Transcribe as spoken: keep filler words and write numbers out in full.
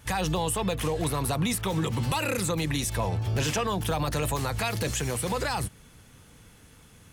Każdą osobę, którą uznam za bliską lub bardzo mi bliską. Narzeczoną, która ma telefon na kartę, przeniosłem od razu.